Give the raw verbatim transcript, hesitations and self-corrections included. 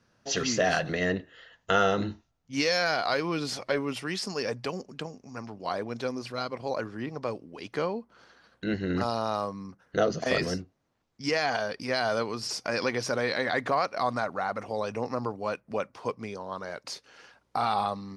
So sad, man. Um, Yeah, I was I was recently I don't don't remember why I went down this rabbit hole. I was reading about Waco. hmm Um That was a fun I one. yeah, yeah, that was I, like I said I, I I got on that rabbit hole. I don't remember what what put me on it. Um